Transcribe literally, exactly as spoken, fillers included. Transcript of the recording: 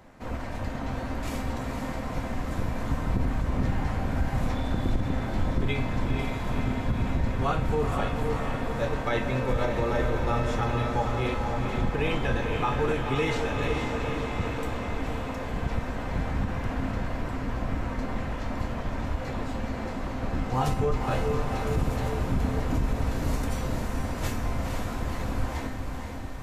one four five দেখো piping করা গলায় বোতাম সামনে পকেট প্রিন্টটা দেখো কাপড়ের গ্লেজটা দেখো one four five